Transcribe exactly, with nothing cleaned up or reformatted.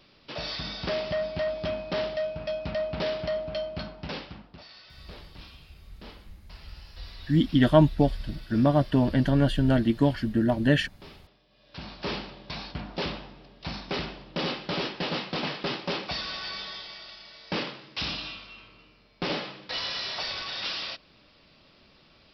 Puis il remporte le marathon international des gorges de l'Ardèche.